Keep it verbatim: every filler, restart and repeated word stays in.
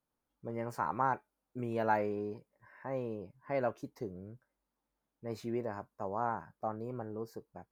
มันยังสามารถมีอะไรให้ให้เราคิดถึงในชีวิตอะครับแต่ว่าตอนนี้มันรู้สึกแบบ